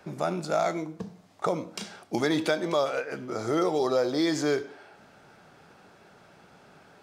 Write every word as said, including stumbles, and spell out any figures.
Wann sagen, komm. Und wenn ich dann immer höre oder lese,